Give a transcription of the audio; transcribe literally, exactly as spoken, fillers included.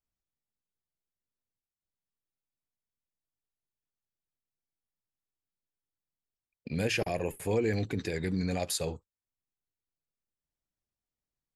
ماشي، عرفها لي، ممكن تعجبني نلعب سوا.